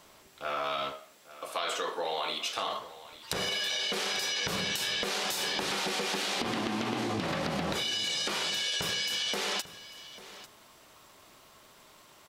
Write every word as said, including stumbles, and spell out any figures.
uh, a five-stroke roll on each tom.